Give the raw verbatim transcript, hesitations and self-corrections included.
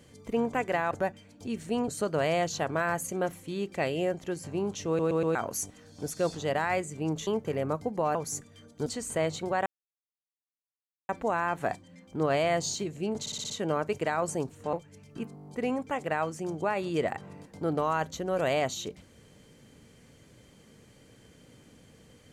trinta graus, e vinho sudoeste, a máxima fica entre os vinte e oito graus. Nos Campos Gerais, vinte em Telêmaco Borges, no vinte e sete em Guarapuava, no oeste, vinte e nove graus em Foz e trinta graus em Guaíra, no norte e noroeste,